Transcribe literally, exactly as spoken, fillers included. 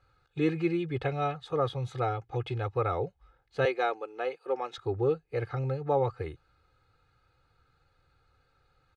लिरगिरि बिथाङा सरासनस्रा भावथिनाफोराव जायगा मोननाय रमान्सखौबो एरखांनो बावाखै।